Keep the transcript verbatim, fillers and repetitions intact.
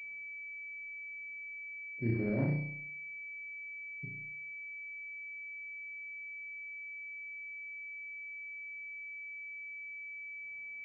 ठीक है।